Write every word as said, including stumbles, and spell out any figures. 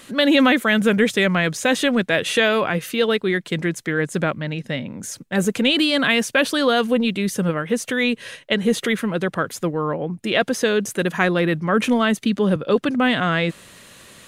Many of my friends understand my obsession with that show. I feel like we are kindred spirits about many things. As a Canadian, I especially love when you do some of our history and history from other parts of the world. The episodes that have highlighted marginalized people have opened my eyes.